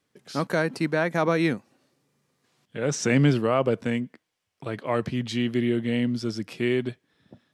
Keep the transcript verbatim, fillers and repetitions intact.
Okay, T-Bag, how about you? Yeah, same as Rob. I think like R P G video games as a kid,